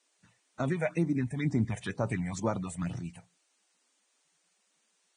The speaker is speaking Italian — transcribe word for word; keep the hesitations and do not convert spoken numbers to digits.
Aveva evidentemente intercettato il mio sguardo smarrito.